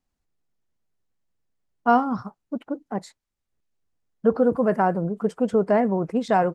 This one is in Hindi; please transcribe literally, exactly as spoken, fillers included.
हाँ हाँ, कुछ कुछ अच्छा। रुको रुको, बता दूंगी। कुछ कुछ होता है वो थी शाहरुख